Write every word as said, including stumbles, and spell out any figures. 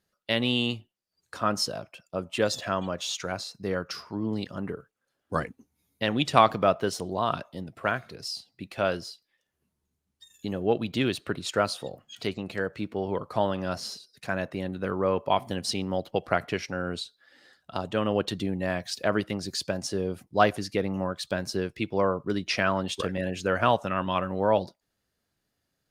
any concept of just how much stress they are truly under. Right. And we talk about this a lot in the practice because, you know, what we do is pretty stressful. Taking care of people who are calling us kind of at the end of their rope, often have seen multiple practitioners, uh, don't know what to do next. Everything's expensive. Life is getting more expensive. People are really challenged right. to manage their health in our modern world.